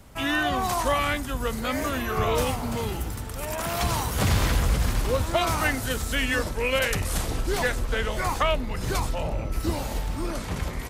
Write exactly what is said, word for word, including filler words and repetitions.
You trying to remember your old move. Was hoping to see your blade. Guess they don't come when you fall.